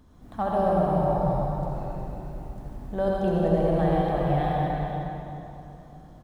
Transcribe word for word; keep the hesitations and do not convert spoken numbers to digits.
เท่าเดิมเลิกกินไปเลยได้ไหมตัวเนี้ย